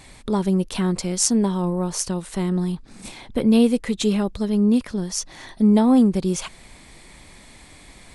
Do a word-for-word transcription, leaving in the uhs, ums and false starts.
loving the Countess and the whole Rostov family, but neither could she help loving Nicholas and knowing that his